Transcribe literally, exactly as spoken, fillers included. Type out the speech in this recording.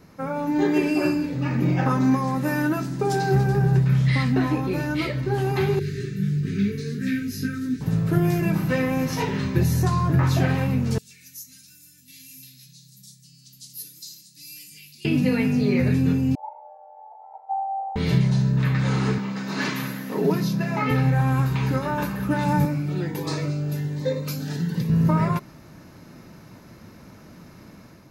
I'm more than a bird, I'm more than a plane, more than some pretty face beside a train. What he's doing to you? I wish that I could cry.